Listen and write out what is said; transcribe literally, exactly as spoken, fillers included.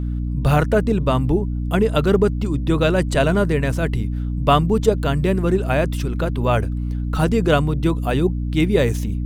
भारतातील बांबू आणि अगरबत्ती उद्योगाला चालना देण्यासाठी बांबूच्या कांड्यांवरील आयात शुल्कात वाढ, खादी ग्रामोद्योग आयोग केवीआयसी